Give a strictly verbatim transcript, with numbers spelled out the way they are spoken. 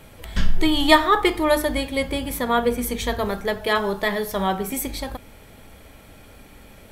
तो यहाँ पे थोड़ा सा देख लेते हैं कि समावेशी शिक्षा का मतलब क्या होता है। समावेशी शिक्षा का